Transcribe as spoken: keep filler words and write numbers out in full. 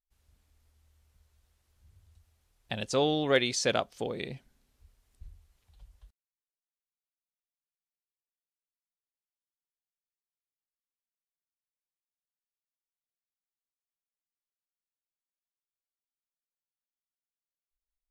And it's already set up for you.